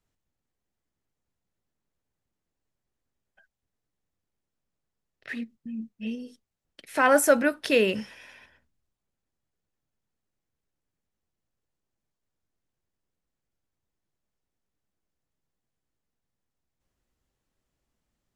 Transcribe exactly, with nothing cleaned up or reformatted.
Prepare. Fala sobre o quê?